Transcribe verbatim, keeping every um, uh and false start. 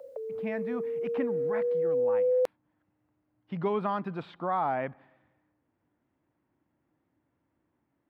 it can do, it can wreck your life. He goes on to describe